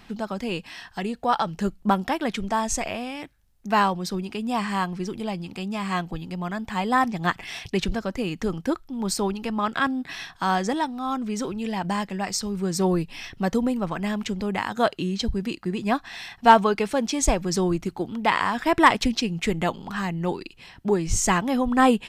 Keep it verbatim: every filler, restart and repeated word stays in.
Chúng ta có thể uh, đi qua ẩm thực bằng cách là chúng ta sẽ vào một số những cái nhà hàng, ví dụ như là những cái nhà hàng của những cái món ăn Thái Lan chẳng hạn, để chúng ta có thể thưởng thức một số những cái món ăn uh, rất là ngon, ví dụ như là ba cái loại xôi vừa rồi mà Thu Minh và Võ Nam chúng tôi đã gợi ý cho quý vị quý vị nhé. Và với cái phần chia sẻ vừa rồi thì cũng đã khép lại chương trình Chuyển động Hà Nội buổi sáng ngày hôm nay.